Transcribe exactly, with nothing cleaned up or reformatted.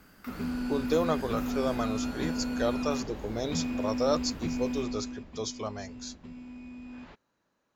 Conté una col·lecció de manuscrits, cartes, documents, retrats i fotos d'escriptors flamencs.